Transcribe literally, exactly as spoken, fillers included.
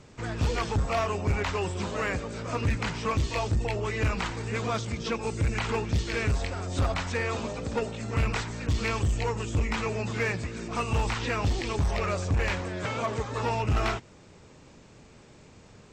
Another bottle when it goes to rent. I'm leaving drunk about four A M They watch me jump up in the Goldie stands. Top down with the pokey rims. Now I'm swerving so you know I'm bent. I lost count, who knows what I spent. I recall now.